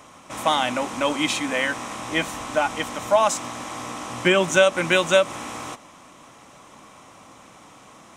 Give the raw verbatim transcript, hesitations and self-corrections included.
fine, no no issue there. If the if the frost builds up and builds up,